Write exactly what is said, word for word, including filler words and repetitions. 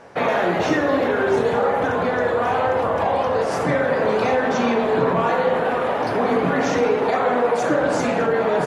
And cheerleaders, Director Gary Ryder, for all of the spirit and the energy you provided. We appreciate everyone's courtesy during this.